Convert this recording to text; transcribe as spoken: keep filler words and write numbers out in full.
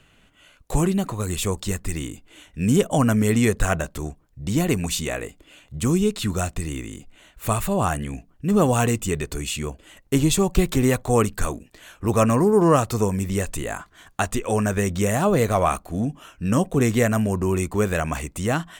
Kori nako gagĩcokia atĩrĩ, niĩ ona mĩeri ĩyo ĩtandatũ ndiarĩ mũciare. Joy ĩkiuga atĩrĩrĩ, baba wanyu niwe warĩtie ndeto icio. Ĩgĩcoka ĩkĩrĩa Kori kau, rũgano rũrũ rũratũthomithia atĩa? Atĩ ona thengia ya wega waku no kũrĩgĩa na mũndũ ũrĩ kwethera mahĩtia